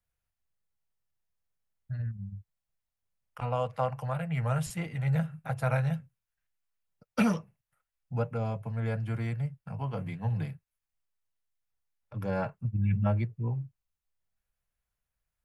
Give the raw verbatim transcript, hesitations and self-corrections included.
Hmm. Kalau tahun kemarin gimana sih ininya acaranya buat eh, pemilihan juri ini? Aku agak bingung deh, agak dilema gitu.